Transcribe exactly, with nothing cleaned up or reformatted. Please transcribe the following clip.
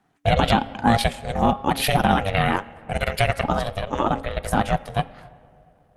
Benim acı, ay şef, benim o acı şey aklımdan geliyor ya. Beni dürümcüye götür balığı dedim ama adam güldü bizi acı yok dedi.